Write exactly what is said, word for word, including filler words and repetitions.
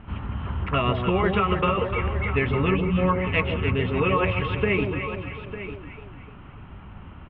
Uh, storage on the boat. There's a little more extra. There's a little extra space